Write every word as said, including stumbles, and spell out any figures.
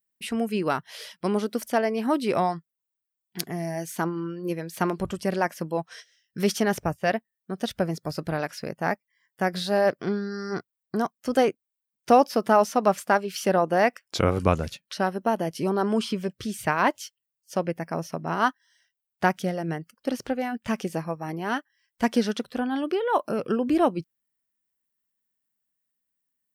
się mówiła, bo może tu wcale nie chodzi o e, sam, nie wiem, samopoczucie relaksu, bo wyjście na spacer, no też w pewien sposób relaksuje, tak? Także mm, no tutaj to, co ta osoba wstawi w środek, trzeba wybadać. Trzeba wybadać i ona musi wypisać sobie, taka osoba, takie elementy, które sprawiają takie zachowania, takie rzeczy, które ona lubi, lo, lubi robić.